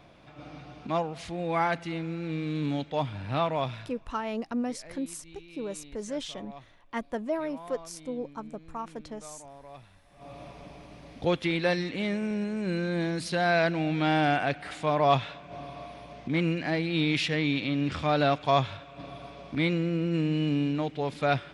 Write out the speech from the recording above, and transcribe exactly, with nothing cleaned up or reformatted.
occupying a most conspicuous position at the very footstool of the prophetess. قتل الإنسان ما أكفره من أي شيء خلقه من نطفة